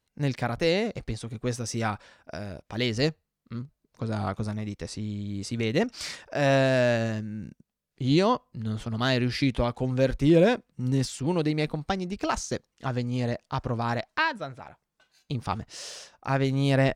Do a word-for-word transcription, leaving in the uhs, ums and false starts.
nel karate, e penso che questa sia eh, palese, mm? cosa, cosa ne dite? Si, si vede. Eh, io non sono mai riuscito a convertire nessuno dei miei compagni di classe a venire a provare a zanzara. Infame, a venire